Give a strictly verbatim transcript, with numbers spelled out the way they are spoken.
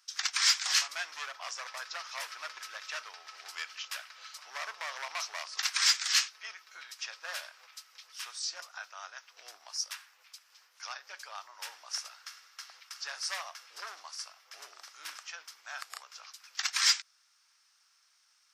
Amma mən deyirəm, Azərbaycan xalqına bir ləkə də o vermişlər. Bunları bağlamaq lazım. Bir ölkədə sosial ədalət olmasa, qayda qanun olmasa, cəza olmasa, o ölkə məhv olacaqdır.